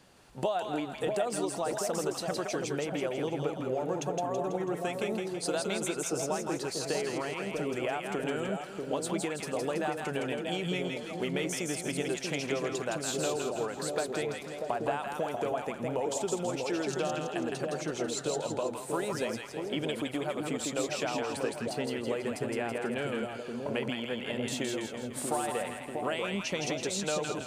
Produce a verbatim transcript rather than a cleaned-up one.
But we, it does look like some of the temperatures may be a little bit warmer tomorrow than we were thinking, so that means that this is likely to stay rain through the afternoon. Once we get into the late afternoon and evening, we may see this begin to change over to that snow that we're expecting. By that point, though, I think most of the moisture is done and the temperatures are still above freezing, even if we do have a few snow showers that continue late into the afternoon, or maybe even into Friday. Rain changing to snow, but the